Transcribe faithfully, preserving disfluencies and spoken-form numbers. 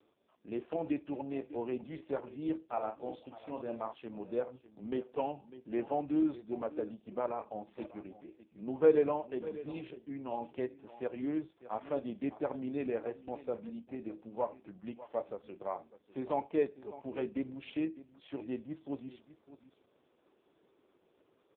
Les fonds détournés auraient dû servir à la construction d'un marché moderne, mettant les vendeuses de Matadi Kibala en sécurité. Nouvel Élan exige une enquête sérieuse afin de déterminer les responsabilités des pouvoirs publics face à ce drame. Ces enquêtes pourraient déboucher sur des dispositions